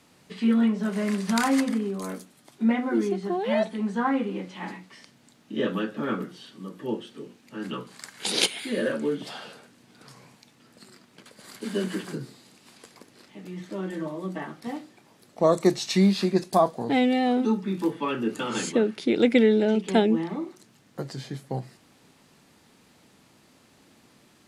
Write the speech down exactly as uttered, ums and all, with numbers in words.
Feelings of anxiety or memories of past anxiety attacks. Yeah, my parents on the postal. I know. Yeah, that was... It's interesting. Have you thought at all about that? Clark gets cheese, she gets popcorn. I know. Do people find the time? So cute. Look at her little tongue. Well? That's a she's full.